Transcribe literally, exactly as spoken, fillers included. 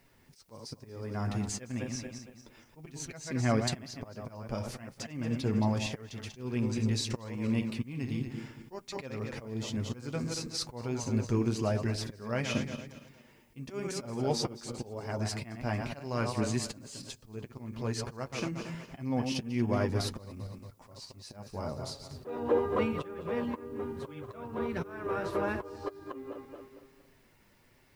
It's the early nineteen seventies. We'll be discussing how attempts by developer Frank Thiemann to demolish heritage buildings and destroy a unique community brought together a coalition of residents, squatters and the Builders Labourers Federation. In doing so, we'll also explore how this campaign catalysed resistance to political and police corruption and launched a new wave of squatting across New South Wales. We don't need high-rise flats.